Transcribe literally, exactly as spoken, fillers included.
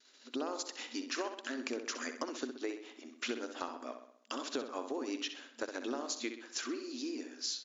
At last he dropped anchor triumphantly in Plymouth Harbour, after a voyage that had lasted three years.